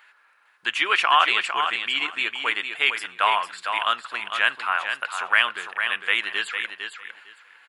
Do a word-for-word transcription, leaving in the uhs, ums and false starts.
The Jewish audience would have immediately equated pigs and dogs to the unclean Gentiles that surrounded and invaded Israel.